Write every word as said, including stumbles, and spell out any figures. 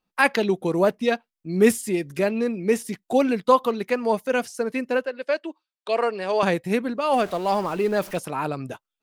اكلوا كرواتيا، ميسي اتجنن، ميسي كل الطاقه اللي كان موفرها في السنتين ثلاثه اللي فاتوا قرر ان هو هيتهبل بقى وهيطلعهم علينا في كاس العالم ده.